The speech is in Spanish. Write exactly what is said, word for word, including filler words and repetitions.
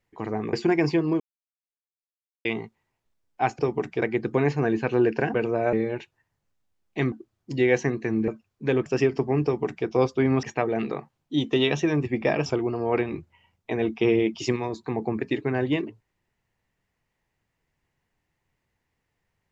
recordando. Es una canción muy... Eh, hasta porque la que te pones a analizar la letra, ¿verdad? En, llegas a entender de lo que está a cierto punto, porque todos tuvimos que estar hablando. Y te llegas a identificar, es algún amor en, en el que quisimos como competir con alguien.